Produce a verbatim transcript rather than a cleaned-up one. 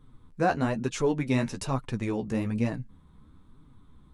That night the troll began to talk to the old dame again.